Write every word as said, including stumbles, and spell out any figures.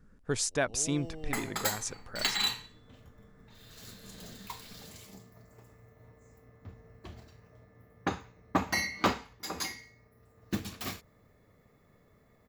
Her step seemed to pity the grass it pressed.